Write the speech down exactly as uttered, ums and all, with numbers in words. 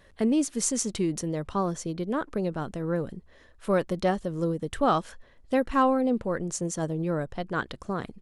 And these vicissitudes in their policy did not bring about their ruin, for at the death of Louis the Twelfth, their power and importance in southern Europe had not declined.